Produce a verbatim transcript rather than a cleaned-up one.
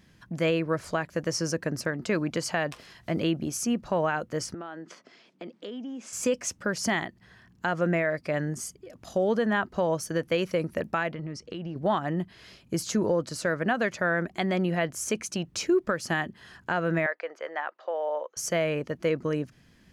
they reflect that this is a concern too. We just had an A B C poll out this month, and eighty-six percent of Americans polled in that poll said that they think that Biden, who's eighty-one, is too old to serve another term. And then you had sixty-two percent of Americans in that poll say that they believe